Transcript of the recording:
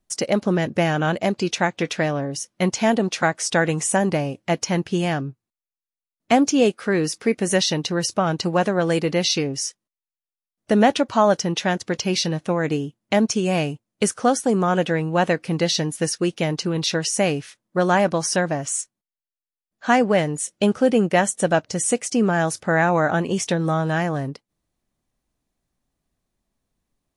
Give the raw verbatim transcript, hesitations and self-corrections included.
to implement ban on empty tractor-trailers and tandem trucks starting Sunday at ten p m M T A crews pre-positioned to respond to weather-related issues. The Metropolitan Transportation Authority, M T A, is closely monitoring weather conditions this weekend to ensure safe, reliable service. High winds, including gusts of up to sixty miles per hour on eastern Long Island,